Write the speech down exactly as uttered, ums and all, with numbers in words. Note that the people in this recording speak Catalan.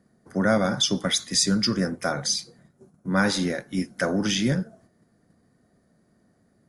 Incorporava supersticions orientals, màgia i teúrgia.